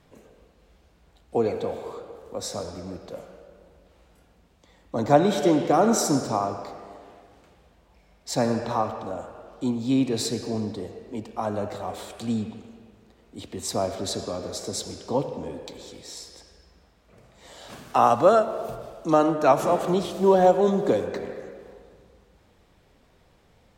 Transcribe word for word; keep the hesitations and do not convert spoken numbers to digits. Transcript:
Oder doch, was sagen die Mütter? Man kann nicht den ganzen Tag seinen Partner in jeder Sekunde mit aller Kraft lieben. Ich bezweifle sogar, dass das mit Gott möglich ist. Aber man darf auch nicht nur herumgönkeln.